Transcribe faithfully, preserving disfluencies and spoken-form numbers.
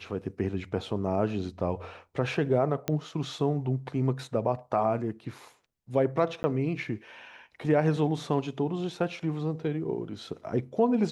gente vai ter perda de personagens e tal, pra chegar na construção de um clímax da batalha que f- vai praticamente criar a resolução de todos os sete livros anteriores. Aí quando eles